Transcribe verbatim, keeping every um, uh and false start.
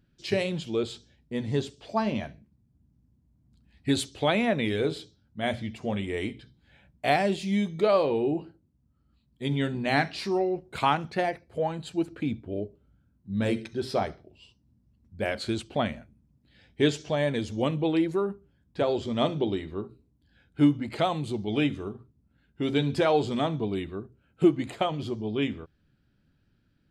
changeless in his plan. His plan is, Matthew twenty-eight, as you go in your natural contact points with people, make disciples. That's his plan. His plan is one believer tells an unbeliever, who becomes a believer, who then tells an unbeliever, who becomes a believer.